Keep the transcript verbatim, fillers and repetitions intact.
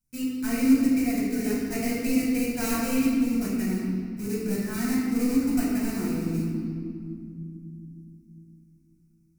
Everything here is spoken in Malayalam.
അഴിമുഖത്തിനടുത്തുള്ള കടൽത്തീരത്തെ കാവേരിപ്പൂം പട്ടണം ഒരു പ്രധാന തുറമുഖ പട്ടണമായിരുന്നു.